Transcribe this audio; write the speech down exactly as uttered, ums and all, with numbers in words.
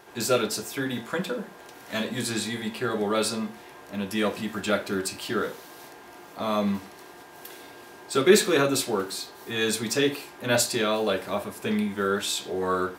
is that it's a three D printer, and it uses U V curable resin and a D L P projector to cure it. Um, so basically how this works is we take an S T L like off of Thingiverse or